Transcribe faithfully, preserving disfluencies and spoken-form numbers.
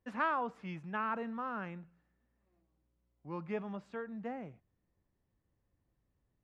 his house, he's not in mine. We'll give him a certain day.